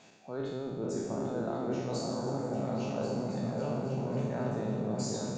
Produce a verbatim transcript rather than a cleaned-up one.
Heute wird sie von allen angeschlossenen Rundfunkanstalten in Radio und Fernsehen genutzt.